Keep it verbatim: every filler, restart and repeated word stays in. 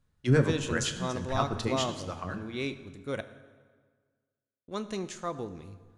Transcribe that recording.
You have oppressions and palpitations of the heart. And we ate with the good. One thing troubled me.